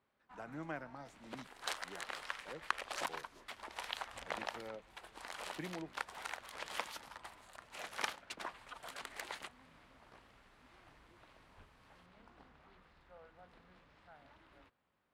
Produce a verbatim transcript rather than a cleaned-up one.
Dar nu mi-a rămas nimic. Ia, adică, primul lucru...